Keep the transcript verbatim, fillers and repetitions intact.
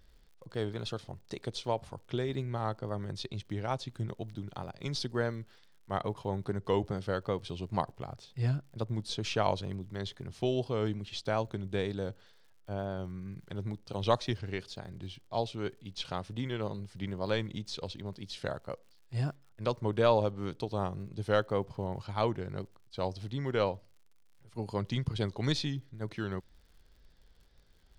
Oké, okay, we willen een soort van ticketswap voor kleding maken, waar mensen inspiratie kunnen opdoen à la Instagram, maar ook gewoon kunnen kopen en verkopen zoals op Marktplaats. Ja. En dat moet sociaal zijn. Je moet mensen kunnen volgen, je moet je stijl kunnen delen. Um, en dat moet transactiegericht zijn. Dus als we iets gaan verdienen, dan verdienen we alleen iets als iemand iets verkoopt. Ja. En dat model hebben we tot aan de verkoop gewoon gehouden. En ook hetzelfde verdienmodel. We vroegen gewoon tien procent commissie, no cure, no